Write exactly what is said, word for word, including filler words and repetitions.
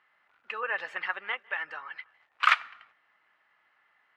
Dora doesn't have a neckband on.